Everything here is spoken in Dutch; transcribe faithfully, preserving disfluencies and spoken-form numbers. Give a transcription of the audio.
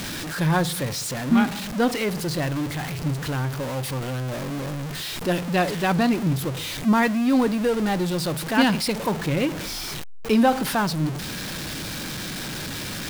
gehuisvest zijn. Maar dat even terzijde, want ik ga echt niet klagen over... Uh, uh, daar, daar, daar ben ik niet voor. Maar die jongen die wilde mij dus als advocaat. Ja. Ik zeg, oké, okay, in welke fase van de...